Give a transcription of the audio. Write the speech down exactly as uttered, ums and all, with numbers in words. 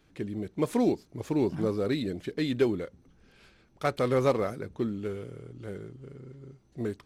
كلمة مفروض مفروض نعم. نظريا في أي دولة قطع نظر على كل ما